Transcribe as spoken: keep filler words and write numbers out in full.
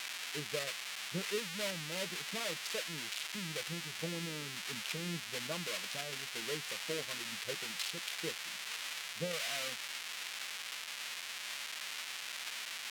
is that there is no magic. It's not accepting your speed. I can't just go in there and, and change the number of it. It's not just a race to four hundred and type in six fifty. There are